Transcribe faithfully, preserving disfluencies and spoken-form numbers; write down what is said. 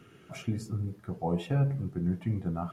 Abschließend geräuchert und benötigen danach